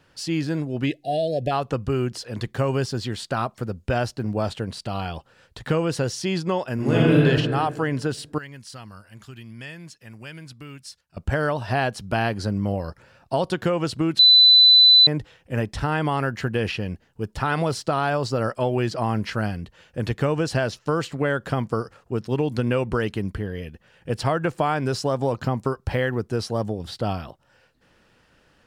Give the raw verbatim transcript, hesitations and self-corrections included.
season will be all about the boots, and Tecovas is your stop for the best in Western style. Tecovas has seasonal and limited edition offerings this spring and summer, including men's and women's boots, apparel, hats, bags, and more. All Tecovas boots and a time-honored tradition with timeless styles that are always on trend. And Tecovas has first wear comfort with little to no break-in period. It's hard to find this level of comfort paired with this level of style.